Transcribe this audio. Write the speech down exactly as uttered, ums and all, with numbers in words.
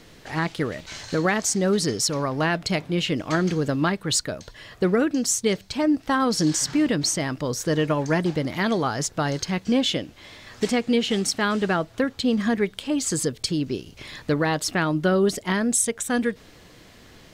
accurate. The rats' noses, or a lab technician armed with a microscope. The rodent sniffed ten thousand sputum samples that had already been analyzed by a technician. The technicians found about thirteen hundred cases of T B. The rats found those and six hundred